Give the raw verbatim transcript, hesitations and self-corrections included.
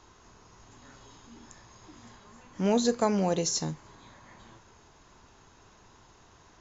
музыка мориса